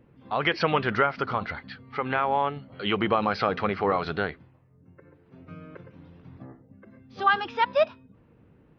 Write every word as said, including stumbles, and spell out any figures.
I'll get someone to draft the contract. From now on, you'll be by my side twenty-four hours a day. So I'm accepted?